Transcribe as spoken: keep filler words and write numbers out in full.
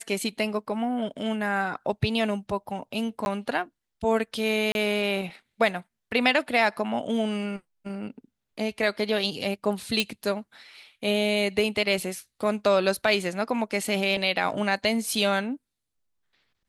que sí tengo como una opinión un poco en contra, porque, bueno, primero crea como un, un, eh, creo que yo, i- eh, conflicto eh, de intereses con todos los países, ¿no? Como que se genera una tensión